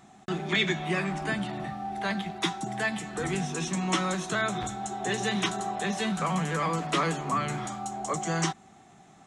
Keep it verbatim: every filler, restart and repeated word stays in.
Baby, yeah, thank you, thank you, thank you. Baby, esse é meu lifestyle. Esse, esse, então eu dou mais. Ok.